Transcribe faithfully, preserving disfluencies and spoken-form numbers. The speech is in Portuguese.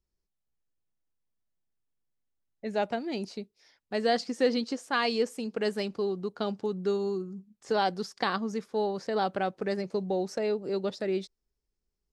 Exatamente. Mas eu acho que se a gente sair, assim, por exemplo, do campo do, sei lá, dos carros e for, sei lá, para, por exemplo, bolsa, eu, eu gostaria de.